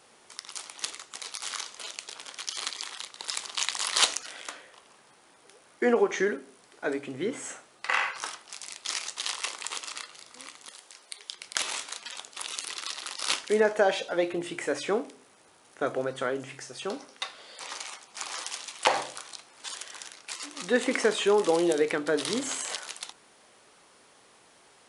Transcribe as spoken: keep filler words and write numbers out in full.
Une rotule avec une vis. Une attache avec une fixation. Enfin, pour mettre sur la ligne fixation. Deux fixations, dont une avec un pas de vis.